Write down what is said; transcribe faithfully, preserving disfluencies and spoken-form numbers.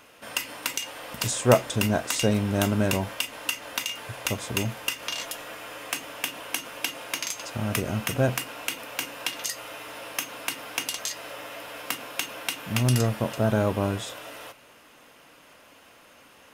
disrupting that seam down the middle if possible. Tidy it up a bit. I wonder if I've got bad elbows.